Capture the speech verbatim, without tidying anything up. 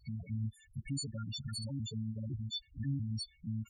and the peace of God surpasses all understanding, God is reasons and